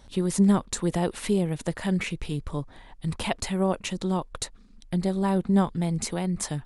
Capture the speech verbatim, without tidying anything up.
He was not without fear of the country people, and kept her orchard locked, and allowed not men to enter.